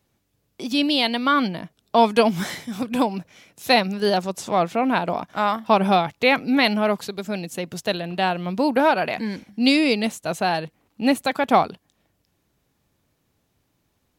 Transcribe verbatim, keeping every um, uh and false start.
gemene man av de, av de fem vi har fått svar från här då ja. har hört det, men har också befunnit sig på ställen där man borde höra det. Mm. Nu är nästa så här, nästa kvartal.